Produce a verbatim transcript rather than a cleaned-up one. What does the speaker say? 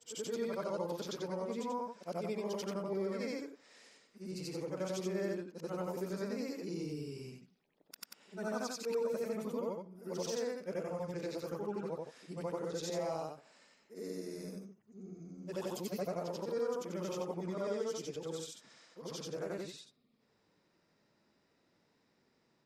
Yo me he encantado con vosotros muchísimo, a ti mismo que no he podido venir, y si se recupera su nivel, tendrá la opción de venir, y nada más que voy a hacer en el futuro, lo sé, pero no me interesa hacerlo público, y no creo que sea eh, mejor justicia para los porteros, primero solo comunico a ellos, y después os esperaréis.